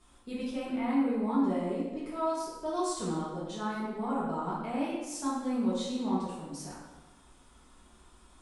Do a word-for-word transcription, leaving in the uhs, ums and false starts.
He became angry one day because Belostoma, the giant water bug, ate something which he wanted for himself.